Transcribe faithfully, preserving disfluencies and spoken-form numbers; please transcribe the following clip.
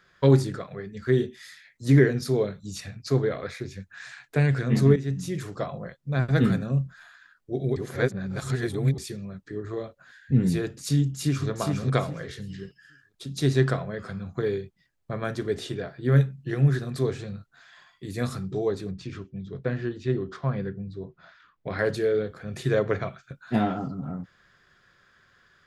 高级岗位，你可以一个人做以前做不了的事情，但是可能作为一些基础岗位，那他可能我我有发现和水中心了，比如说一些基基础的码农岗位，甚至这这些岗位可能会慢慢就被替代，因为人工智能做的事情呢已经很多这种基础工作，但是一些有创意的工作，我还是觉得可能替代不了的。嗯嗯嗯。